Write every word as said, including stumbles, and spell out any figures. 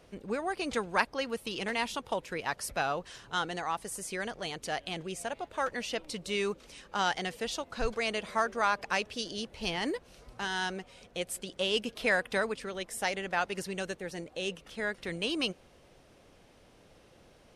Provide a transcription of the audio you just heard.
We're working directly with the International Poultry Expo um, and their offices here in Atlanta, and we set up a partnership to do uh, an official co-branded Hard Rock I P E pin. Um, it's the egg character, which we're really excited about because we know that there's an egg character naming